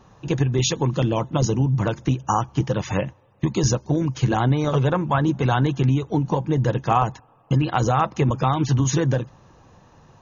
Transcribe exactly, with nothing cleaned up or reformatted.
कि फिर बेशक उनका लौटना जरूर भड़कती आग की तरफ है, क्योंकि ज़कूम खिलाने और गर्म पानी पिलाने के लिए उनको अपने दरकात यानी अजाब के मकाम से दूसरे दर